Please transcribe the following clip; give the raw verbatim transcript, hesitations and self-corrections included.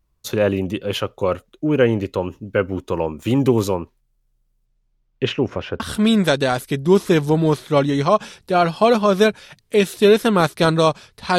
hogy elindi és akkor újraindítom, bebootolom Windowson, és lófaset. תחמין זה הדס כדוס ובום אוסטרליהי ها در حال حاضر استرس مسکن را